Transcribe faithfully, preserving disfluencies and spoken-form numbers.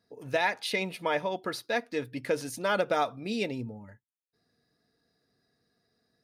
that changed my whole perspective because it's not about me anymore.